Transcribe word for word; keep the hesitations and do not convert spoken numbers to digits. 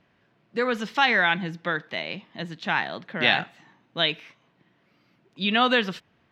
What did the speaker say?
there was a fire on his birthday as a child, correct? Yeah. Like, you know there's a